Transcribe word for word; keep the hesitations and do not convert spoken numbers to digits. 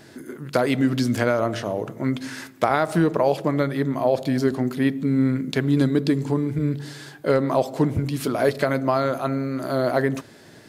da eben über diesen Tellerrand schaut. Und dafür braucht man dann eben auch diese konkreten Termine mit den Kunden, ähm, auch Kunden, die vielleicht gar nicht mal an äh, Agenturen